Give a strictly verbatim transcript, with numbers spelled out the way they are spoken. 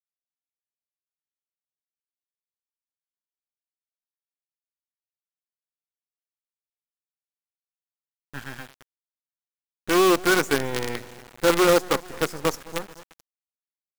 ¿Tú, tú eres de... ¿Tú alguna vez practicaste básquetbol?